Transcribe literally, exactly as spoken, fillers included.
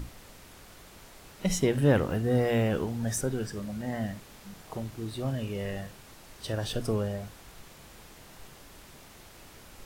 Eh sì, è vero, ed è un messaggio che secondo me, in conclusione, che ci ha lasciato è